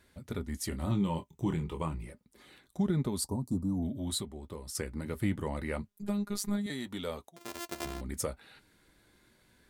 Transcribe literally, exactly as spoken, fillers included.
Tradicionalno kurentovanje. Kurentov skok je bil v soboto, sedmega februarja, dan kasneje je bila kurentovnica.